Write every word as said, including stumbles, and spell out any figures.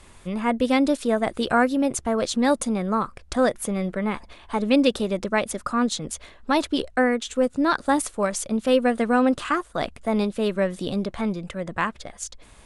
had begun to feel that the arguments by which Milton and Locke, Tillotson and Burnet had vindicated the rights of conscience might be urged with not less force in favor of the Roman Catholic than in favor of the Independent or the Baptist.